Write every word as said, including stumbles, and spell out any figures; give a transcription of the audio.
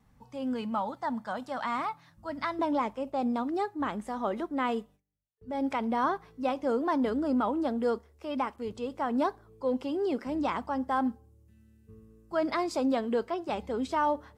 Thì người mẫu tầm cỡ châu Á, Quỳnh Anh đang là cái tên nóng nhất mạng xã hội lúc này. Bên cạnh đó, giải thưởng mà nữ người mẫu nhận được khi đạt vị trí cao nhất cũng khiến nhiều khán giả quan tâm. Quỳnh Anh sẽ nhận được các giải thưởng sau